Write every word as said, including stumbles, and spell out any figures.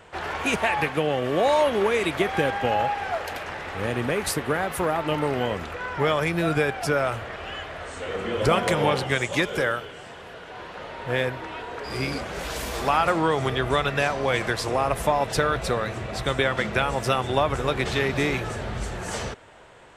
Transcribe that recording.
He had to go a long way to get that ball. And he makes the grab for out number one. Well, he knew that uh, Duncan wasn't going to get there. And he, a lot of room when you're running that way. There's a lot of foul territory. It's going to be our McDonald's. I'm loving it. Look at J D.